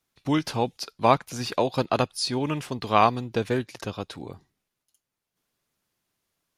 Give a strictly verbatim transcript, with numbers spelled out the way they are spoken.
Bulthaupt wagte sich auch an Adaptionen von Dramen der Weltliteratur.